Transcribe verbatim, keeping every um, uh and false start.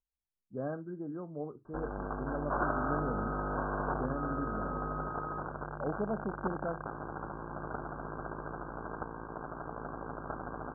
Gelen biri geliyor, mol şey yapıyor. Bunlarla dinlemiyorum. Gelen biri yani. O kadar çok seni kaç.